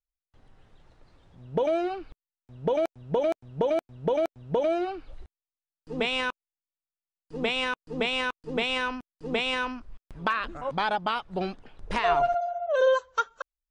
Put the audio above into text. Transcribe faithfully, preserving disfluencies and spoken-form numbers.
Boom, boom, boom, boom, boom, boom. Bam, bam, bam, bam, bam. Bop, bada bop, boom, pow.